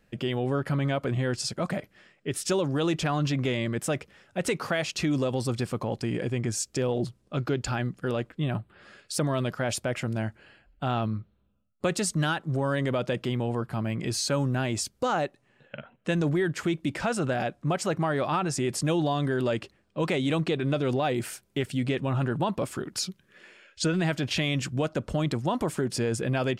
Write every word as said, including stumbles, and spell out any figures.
game over coming up, and here it's just like, okay, it's still a really challenging game. It's like, I'd say Crash two levels of difficulty, I think, is still a good time for, like, you know, somewhere on the Crash spectrum there. Um, but just not worrying about that game over coming is so nice. But yeah. then the weird tweak because of that, much like Mario Odyssey, it's no longer like, okay, you don't get another life if you get one hundred Wumpa Fruits. So then they have to change what the point of Wumpa Fruits is, and now they